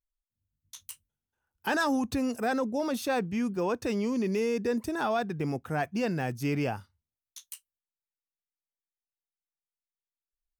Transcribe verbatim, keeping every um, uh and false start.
Ana hutun ranar goma sha biyu ga watan Yuni ne don tunawa da dimokuraɗiyyar Najeriya.